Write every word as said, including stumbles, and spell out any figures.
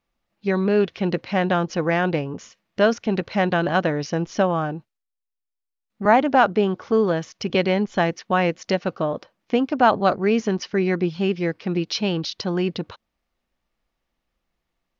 Your mood can depend on surroundings, those can depend on others, and so on. Write about being clueless to get insights why it's difficult. Think about what reasons for your behavior can be changed to lead to